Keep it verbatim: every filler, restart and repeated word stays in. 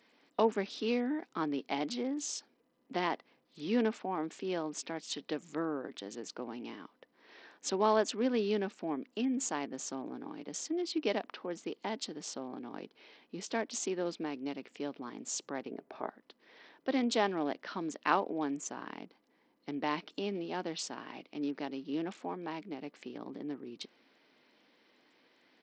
Over here on the edges, that uniform field starts to diverge as it's going out. So while it's really uniform inside the solenoid, as soon as you get up towards the edge of the solenoid, you start to see those magnetic field lines spreading apart. But in general, it comes out one side and back in the other side, and you've got a uniform magnetic field in the region.